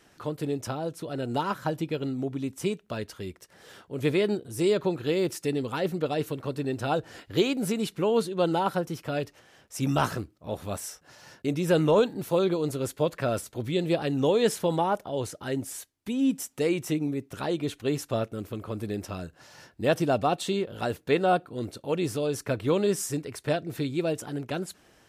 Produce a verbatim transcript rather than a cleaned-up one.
Continental zu einer nachhaltigeren Mobilität beiträgt. Und wir werden sehr konkret, denn im Reifenbereich von Continental reden sie nicht bloß über Nachhaltigkeit, sie machen auch was. In dieser neunten Folge unseres Podcasts probieren wir ein neues Format aus, ein Speed-Dating mit drei Gesprächspartnern von Continental. Nertil Abaci, Ralf Benak und Odysseus Kagionis sind Experten für jeweils einen ganz